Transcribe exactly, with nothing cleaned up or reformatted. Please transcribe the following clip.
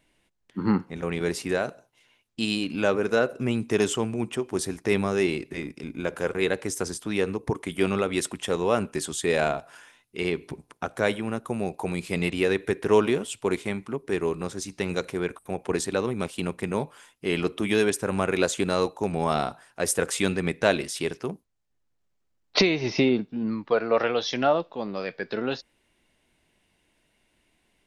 Ujú. en la universidad y la verdad me interesó mucho pues el tema de, de la carrera que estás estudiando porque yo no la había escuchado antes, o sea, eh, p- acá hay una como, como ingeniería de petróleos, por ejemplo, pero no sé si tenga que ver como por ese lado, me imagino que no. Eh, lo tuyo debe estar más relacionado como a, a extracción de metales, ¿cierto? Sí, sí, sí, mm, pues lo relacionado con lo de petróleo